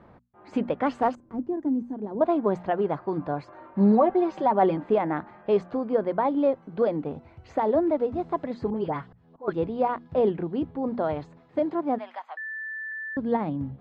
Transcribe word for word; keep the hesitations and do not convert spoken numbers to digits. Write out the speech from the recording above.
Si te casas, hay que organizar la boda y vuestra vida juntos. Muebles La Valenciana, estudio de baile Duende, salón de belleza Presumida, joyería elrubí punto es, centro de adelgazamiento Line.